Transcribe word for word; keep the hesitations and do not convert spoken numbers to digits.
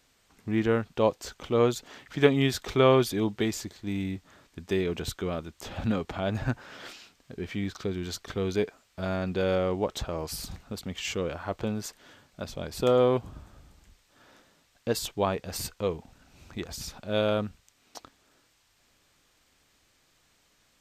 reader dot close. If you don't use close, it will basically the data will just go out of the notepad. If you use close, you'll just close it. And uh, what else? Let's make sure it happens. S Y S O. S Y S O. Yes. Um,